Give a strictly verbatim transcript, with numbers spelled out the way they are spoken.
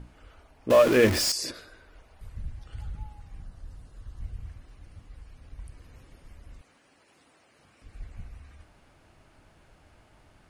like this.